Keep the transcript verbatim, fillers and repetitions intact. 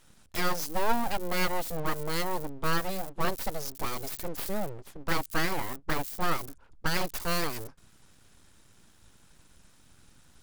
As though it matters in what manner the body, once it is dead, is consumed, by fire, by flood, by time.